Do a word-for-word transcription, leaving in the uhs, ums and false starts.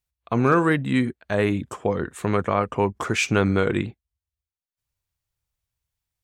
I'm going to read you a quote from a guy called Krishnamurti.